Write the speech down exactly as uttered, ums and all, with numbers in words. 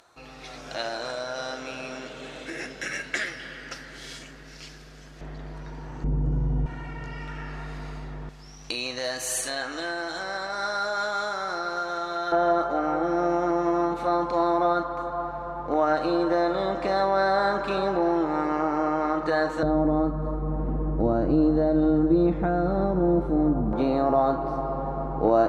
آمين. إذا السماء انفطرت وإذا الكواكب انتثرت وإذا البحار فجرت